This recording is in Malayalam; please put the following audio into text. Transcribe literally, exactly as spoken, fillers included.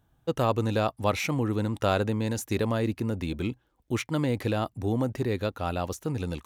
താപനില വർഷം മുഴുവനും താരതമ്യേന സ്ഥിരമായിരിക്കുന്ന ദ്വീപിൽ ഉഷ്ണമേഖലാ, ഭൂമധ്യരേഖാ കാലാവസ്ഥ നിലനിൽക്കുന്നു.